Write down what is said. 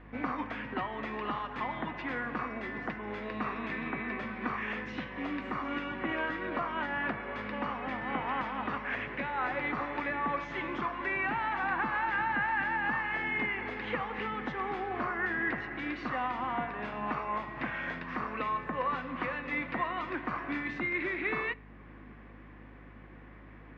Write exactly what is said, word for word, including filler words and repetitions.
老牛拉头蹄儿不松，青丝变白发，改不了心中的爱。条条皱纹记下了苦辣酸甜的风雨心。